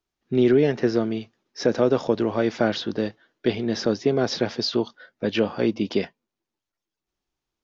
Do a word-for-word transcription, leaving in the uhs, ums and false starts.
نیروی انتظامی، ستاد خودروهای فرسوده، بهینه‌سازی مصرف سوخت و جاهای دیگه